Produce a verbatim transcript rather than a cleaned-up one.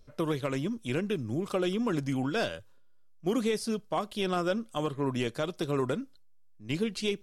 கட்டுரைகளையும் இரண்டு நூல்களையும் எழுதியுள்ள முருகேசு பாக்கியநாதன் அவர்களுடைய கருத்துகளுடன் நிகழ்ச்சியை